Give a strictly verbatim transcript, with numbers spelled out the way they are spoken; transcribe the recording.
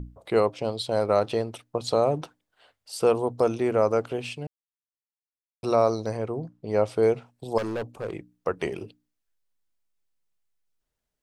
आपके ऑप्शंस हैं राजेंद्र प्रसाद, सर्वपल्ली राधाकृष्ण, लाल नेहरू या फिर वल्लभ भाई पटेल।